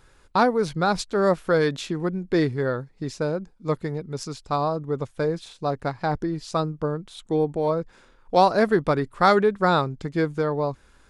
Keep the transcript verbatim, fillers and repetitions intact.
"I was master afraid she wouldn't be here," he said, looking at Missus Todd with a face like a happy, sunburnt schoolboy, while everybody crowded round to give their welcome.